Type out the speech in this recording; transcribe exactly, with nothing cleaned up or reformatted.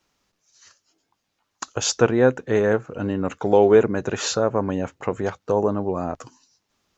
Ystyried ef yn un o'r glowyr medrusaf a mwyaf profiadol yn y wlad.